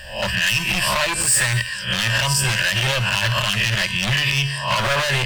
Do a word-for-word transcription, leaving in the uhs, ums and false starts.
of ninety-five percent when it comes to regular bad content like nudity or whatever